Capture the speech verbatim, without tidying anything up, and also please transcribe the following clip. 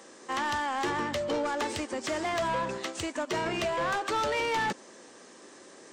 wala sitachelewa, sitokawia kulia.